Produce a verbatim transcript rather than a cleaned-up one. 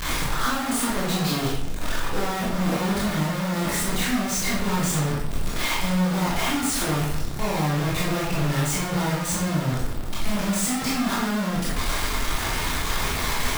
Harness that energy, or the old man makes the choice to blossom, and that henceforth all are to recognize him by his name, and his scenting home